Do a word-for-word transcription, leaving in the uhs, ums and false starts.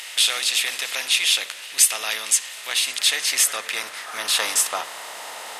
Że Ojciec Święty Franciszek, ustalając właśnie trzeci stopień męczeństwa,